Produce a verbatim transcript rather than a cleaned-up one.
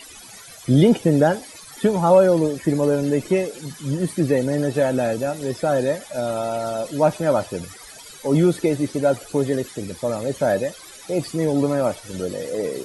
LinkedIn'den tüm havayolu firmalarındaki üst düzey menajerlerden vesaire e, ulaşmaya başladım. O use case işte biraz projeleştirdim falan vesaire. Hepsini yollamaya başladım böyle. E,